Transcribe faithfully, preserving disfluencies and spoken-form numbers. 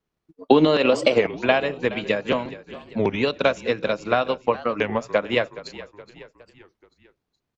Uno de los ejemplares de Villayón murió tras el traslado por problemas cardíacos.